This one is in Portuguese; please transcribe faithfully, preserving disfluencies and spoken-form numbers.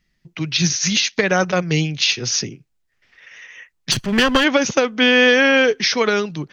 desesperadamente, assim. Tipo, minha mãe vai saber chorando.